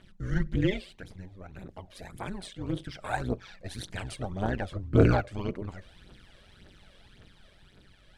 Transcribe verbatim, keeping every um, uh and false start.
üblich, das nennt man dann observanzjuristisch, also es ist ganz normal, dass geböllert wird und